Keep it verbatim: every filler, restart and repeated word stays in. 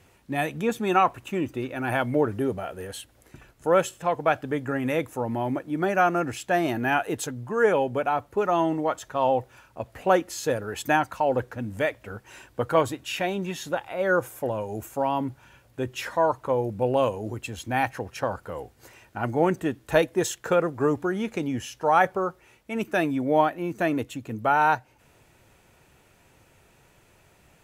Now it gives me an opportunity, and I have more to do about this, for us to talk about the Big Green Egg for a moment. You may not understand. Now it's a grill, but I've put on what's called a plate setter. It's now called a convector because it changes the airflow from the charcoal below, which is natural charcoal. Now, I'm going to take this cut of grouper. You can use striper, anything you want, anything that you can buy.